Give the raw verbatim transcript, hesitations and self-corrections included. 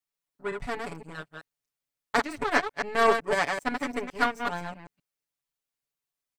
repenting of it. I just want to note that sometimes in counseling,